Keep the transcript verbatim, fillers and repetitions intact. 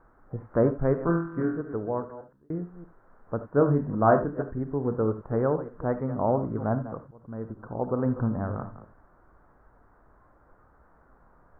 His state papers disputed the war treaties, but still he delighted the people with those tales, tagging all the events of what may be called the Lincoln era.